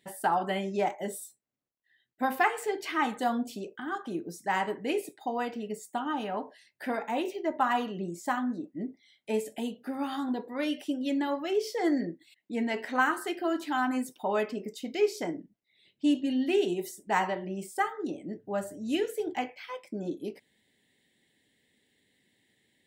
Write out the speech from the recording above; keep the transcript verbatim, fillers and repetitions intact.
thousand years. Professor Cai Zongqi argues that this poetic style, created by Li Shangyin, is a groundbreaking innovation in the classical Chinese poetic tradition. He believes that Li Shangyin was using a technique